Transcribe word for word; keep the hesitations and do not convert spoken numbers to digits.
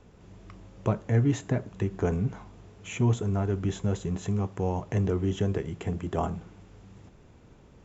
But every step taken shows another business in Singapore and the region that it can be done.